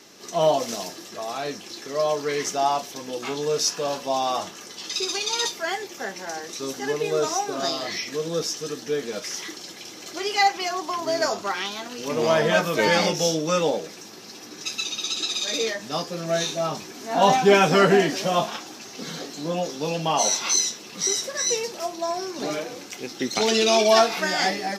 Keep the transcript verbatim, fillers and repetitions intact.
Oh, no. No, I, they're all raised up from the littlest of... Uh, See, we need a friend for her. She's going to be lonely. Uh, littlest to the biggest. What do you got available little, yeah. Brian? We what do I have available fish. little? Right here. Nothing right now. No, oh, yeah, there you go. Little little mouse. She's going to be lonely. Right. Well, you know what? I, I